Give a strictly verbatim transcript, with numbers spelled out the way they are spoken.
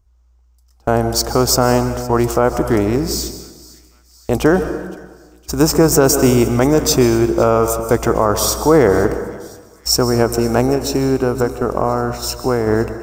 times cosine forty-five degrees, enter. So this gives us the magnitude of vector r squared. So we have the magnitude of vector r squared